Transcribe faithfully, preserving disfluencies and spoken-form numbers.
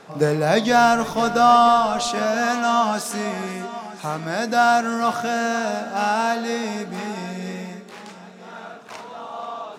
دل اگر خدا شناسی همه در رخ علی بین.